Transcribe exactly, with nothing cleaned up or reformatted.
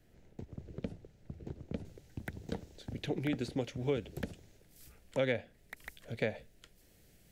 So we don't need this much wood. Okay. Okay.